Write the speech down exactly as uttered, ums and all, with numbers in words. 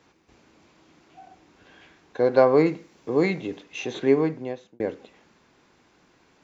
когда выйдет счастливого дня смерти